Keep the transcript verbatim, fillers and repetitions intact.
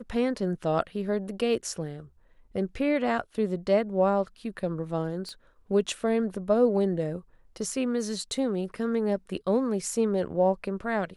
Panton thought he heard the gate slam, and peered out through the dead wild cucumber vines which framed the bow window to see Missus Toomey coming up the only cement walk in Prouty.